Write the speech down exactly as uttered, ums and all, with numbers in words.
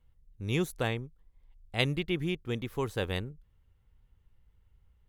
news time, N D T V twenty four seven